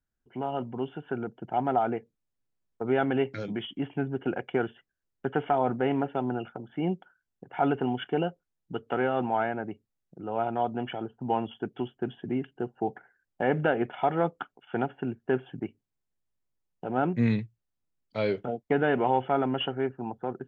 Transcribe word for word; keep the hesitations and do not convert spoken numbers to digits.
لها البروسيس اللي بتتعمل عليه. فبيعمل ايه؟ حلو. بيقيس نسبة الاكيرسي في تسعة وأربعين مثلا من الخمسين اتحلت المشكلة بالطريقة المعينة دي، اللي هو هنقعد نمشي على ستيب واحد ستيب اتنين ستيب تلاتة ستيب أربعة، هيبدأ يتحرك في نفس الستيبس دي. تمام. امم ايوه. فكده يبقى هو فعلا ماشي فيه في المسار